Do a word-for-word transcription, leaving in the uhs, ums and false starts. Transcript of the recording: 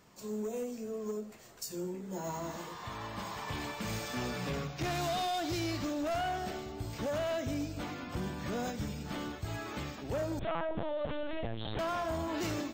The way you look tonight. 给我一个吻，可以不可以？吻在我的脸上。